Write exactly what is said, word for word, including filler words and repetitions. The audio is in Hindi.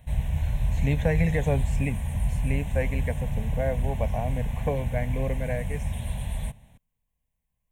स्लीप साइकिल कैसा स्लीप स्लीप साइकिल कैसा चल रहा है वो बता मेरे को, बैंगलोर में रह के।